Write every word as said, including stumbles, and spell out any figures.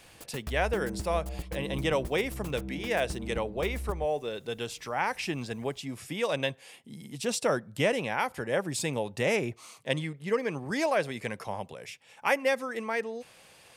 together and start and, and get away from the B S and get away from all the, the distractions and what you feel. And then you just start getting after it every single day. And you, you don't even realize what you can accomplish. I never in my life